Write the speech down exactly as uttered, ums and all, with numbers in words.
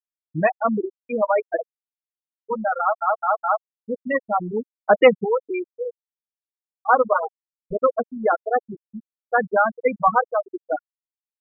मैं अमरीकी हवाई अड्डे को नाराज जिसने सानू ਅਤੇ ਹੋਰ ਦੇਸ਼ ਹਰ ਵਾਰ ਜਦੋਂ ਅਸੀਂ ਯਾਤਰਾ ਕੀਤੀ ਤਾਂ ਜਾਂਚ ਲਈ ਬਾਹਰ ਕਰ ਦਿੱਤਾ